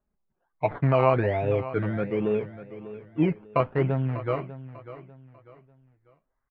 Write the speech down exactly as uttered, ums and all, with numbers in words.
Aslında var ya, evet, önümde böyle ilk takıldığımızda